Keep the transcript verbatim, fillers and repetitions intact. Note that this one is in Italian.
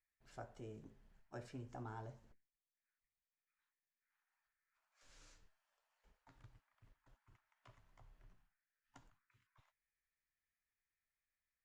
Infatti poi è finita male.